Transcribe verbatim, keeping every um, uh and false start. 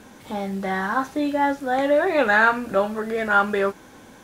And uh, I'll see you guys later. And um, don't forget, I'm Bill.